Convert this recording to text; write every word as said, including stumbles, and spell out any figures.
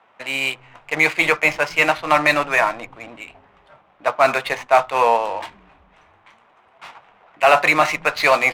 di, che mio figlio pensa a Siena sono almeno due anni, quindi da quando c'è stato, dalla prima situazione